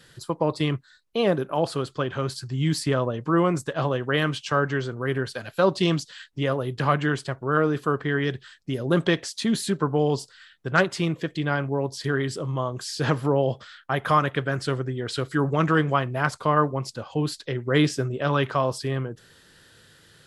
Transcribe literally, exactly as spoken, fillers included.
his football team, and it also has played host to the U C L A Bruins, the L A Rams, Chargers, and Raiders N F L teams, the L A Dodgers temporarily for a period, the Olympics, two Super Bowls, the nineteen fifty-nine World Series, among several iconic events over the years. So if you're wondering why NASCAR wants to host a race in the L A Coliseum, it's